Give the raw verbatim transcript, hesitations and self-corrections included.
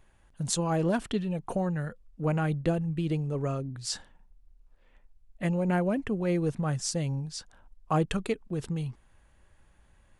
And so I left it in a corner when I'd done beating the rugs. And when I went away with my things, I took it with me.